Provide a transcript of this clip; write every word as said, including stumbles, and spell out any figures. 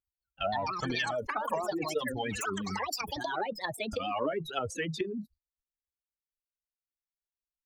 Uh, coming out probably at some point. All right, uh, stay tuned. All right, uh, stay tuned.